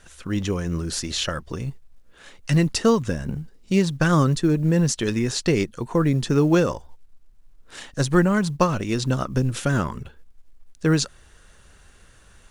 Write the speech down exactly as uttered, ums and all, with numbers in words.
rejoined Lucy sharply. "And until then he is bound to administer the estate according to the will. As Bernard's body has not been found, there is